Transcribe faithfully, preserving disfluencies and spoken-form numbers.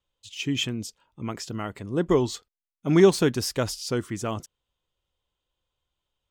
institutions amongst American liberals, and we also discussed Sophie's article.